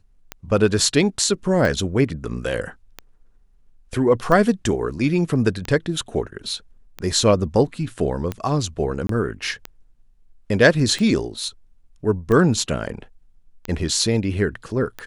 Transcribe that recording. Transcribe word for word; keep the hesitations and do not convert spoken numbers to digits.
But a distinct surprise awaited them there. Through a private door leading from the detectives' quarters, they saw the bulky form of Osborne emerge, and at his heels were Bernstein and his sandy-haired clerk.